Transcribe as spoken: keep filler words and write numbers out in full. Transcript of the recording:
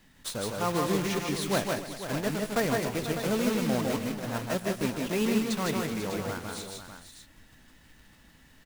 So how a room should be swept, and never fail to get up early in the morning and have everything clean and tidy in the old house.